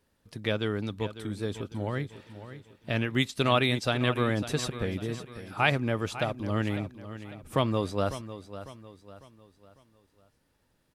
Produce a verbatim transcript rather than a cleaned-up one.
together in the book Tuesdays with Morrie, and it reached an audience I never anticipated. I have never stopped learning from those lessons.